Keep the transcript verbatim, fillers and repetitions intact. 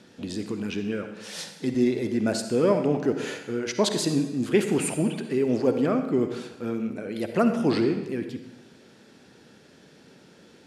des écoles d'ingénieurs et des, et des masters. Donc euh, je pense que c'est une, une vraie fausse route et on voit bien qu'il euh, y a plein de projets qui